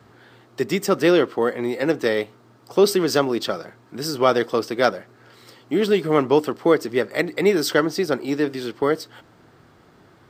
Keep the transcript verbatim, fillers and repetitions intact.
The detailed daily report and the end of day closely resemble each other. This is why they're close together. Usually you can run both reports. If you have any discrepancies on either of these reports,